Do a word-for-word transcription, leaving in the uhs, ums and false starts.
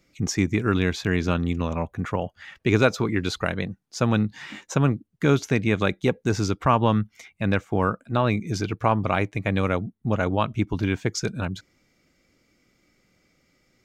You can see the earlier series on unilateral control, because that's what you're describing. Someone someone goes to the idea of like, yep, this is a problem, and therefore not only is it a problem, but I think I know what I what I want people to do to fix it, and I'm just